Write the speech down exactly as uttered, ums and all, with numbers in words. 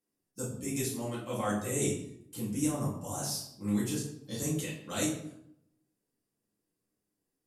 The biggest moment of our day can be on a bus when we're just thinking, right?